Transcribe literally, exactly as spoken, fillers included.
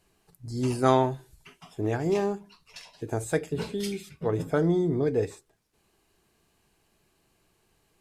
Dix ans, ce n'est rien, c'est un sacrifice pour les familles modestes.